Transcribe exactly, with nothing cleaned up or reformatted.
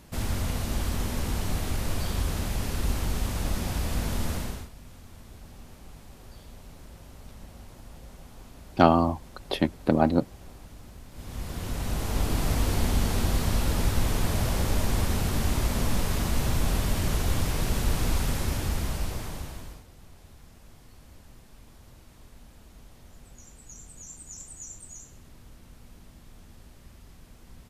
아 그치. 그때 많이 그